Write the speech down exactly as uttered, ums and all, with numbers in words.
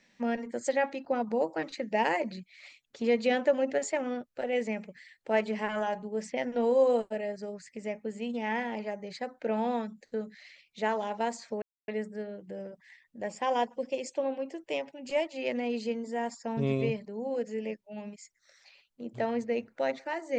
Mano, então você já pica uma boa quantidade, que já adianta muito pra semana. Por exemplo, pode ralar duas cenouras, ou se quiser cozinhar, já deixa pronto, já lava as folhas do, do- da salada, porque isso toma muito tempo no dia a dia, né? Higienização de Sim. verduras e legumes. Então, isso daí que pode fazer.